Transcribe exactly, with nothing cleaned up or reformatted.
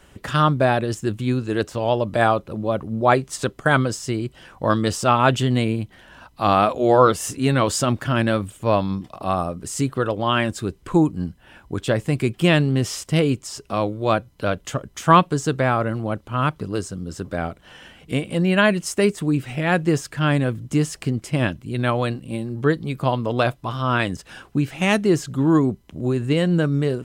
Combat is the view that it's all about what white supremacy or misogyny uh, or, you know, some kind of um, uh, secret alliance with Putin, which I think, again, misstates uh, what uh, tr- Trump is about and what populism is about. In, in the United States, we've had this kind of discontent. You know, in, in Britain, you call them the left behinds. We've had this group within the